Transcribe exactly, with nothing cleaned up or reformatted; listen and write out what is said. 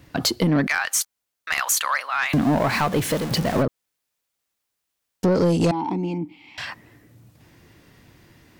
in regards to the male storyline or how they fit into that relationship. Absolutely, yeah. I mean,